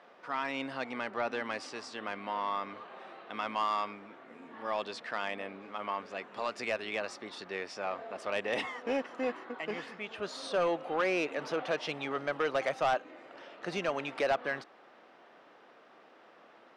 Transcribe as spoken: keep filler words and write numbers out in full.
Crying, hugging my brother, my sister, my mom, and my mom, we're all just crying, and my mom's like, pull it together, you got a speech to do, so that's what I did. And your speech was so great and so touching. You remember, like, I thought, because, you know, when you get up there and